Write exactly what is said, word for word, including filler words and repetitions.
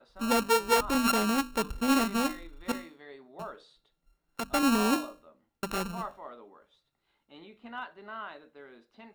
Very, very, very, very worst of all of them. Far, far the worst. And you cannot deny that there is ten